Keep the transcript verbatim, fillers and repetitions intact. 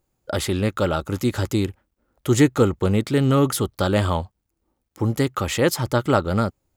आशिल्ले कलाकृतीखातीर तुजे कल्पनेंतले नग सोदतालें हांव, पूण ते कशेच हाताक लागनात.